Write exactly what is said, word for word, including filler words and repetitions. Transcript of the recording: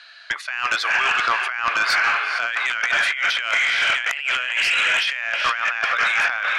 founders or will become founders, uh, you know, in the future, you know, any learnings that you can share around that that you've had?